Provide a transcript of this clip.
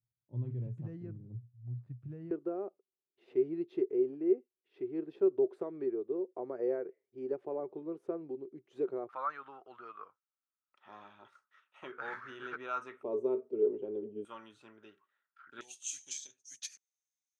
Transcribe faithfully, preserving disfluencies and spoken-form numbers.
Ona göre hesaplayabilirim. Multiplayer'da şehir içi elli, şehir dışı doksan veriyordu. Ama eğer hile falan kullanırsan bunu üç yüze kadar falan yolu oluyordu. He. O hile birazcık fazla arttırıyormuş. Hani yüz on yüz yirmi değil.